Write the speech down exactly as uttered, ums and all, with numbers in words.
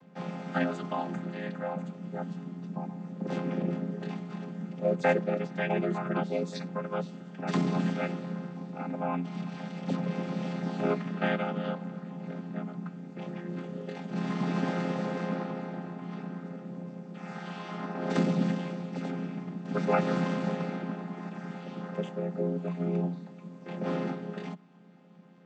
I was a bomb from the aircraft. Yep. Well, it's about as dead as pretty close in front of us. I'm on the bomb. Oh, I don't know. Reflector. Push back over the hill.